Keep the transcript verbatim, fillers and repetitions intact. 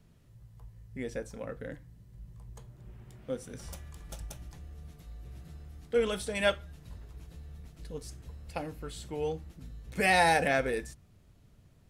You guys had some more up here. What's this? Don't you love staying up until it's time for school? Bad habits.